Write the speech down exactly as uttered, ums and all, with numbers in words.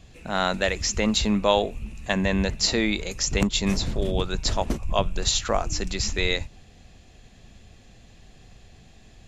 uh, that extension bolt, and then the two extensions for the top of the struts are just there.